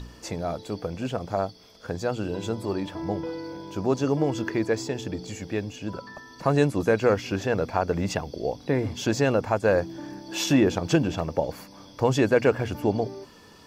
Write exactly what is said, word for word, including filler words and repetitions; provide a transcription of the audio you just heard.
情啊，就本质上它很像是人生做的一场梦嘛，只不过这个梦是可以在现实里继续编织的。汤显祖在这儿实现了他的理想国，对，实现了他在事业上、政治上的抱负，同时也在这儿开始做梦。